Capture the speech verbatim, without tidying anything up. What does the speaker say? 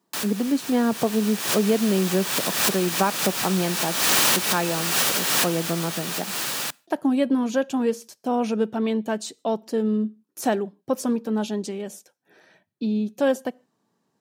Gdybyś miała powiedzieć o jednej rzeczy, o której warto pamiętać, szukając swojego narzędzia? Taką jedną rzeczą jest to, żeby pamiętać o tym celu, po co mi to narzędzie jest. I to jest tak